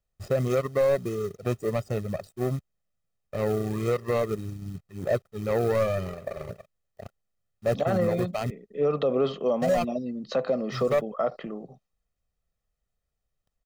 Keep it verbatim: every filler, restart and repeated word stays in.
الإنسان يرضى برزقه مثلا اللي مقسوم، أو يرضى بال- بالأكل اللي هو الأكل اللي موجود عنده. يعني يرضى برزقه عموما، يعني من سكن وشرب بالظبط. وأكل و...